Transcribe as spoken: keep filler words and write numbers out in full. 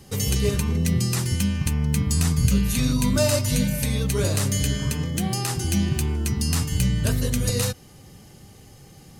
But you make it feel brand new. Nothing really